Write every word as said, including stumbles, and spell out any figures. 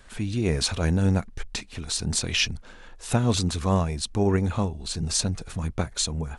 For years had I known that particular sensation, thousands of eyes boring holes in the centre of my back somewhere.